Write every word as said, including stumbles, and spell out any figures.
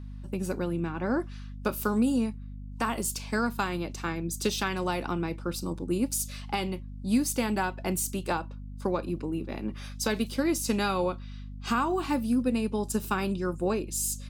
things that really matter. But for me, that is terrifying at times to shine a light on my personal beliefs, and you stand up and speak up for what you believe in. So I'd be curious to know, how have you been able to find your voice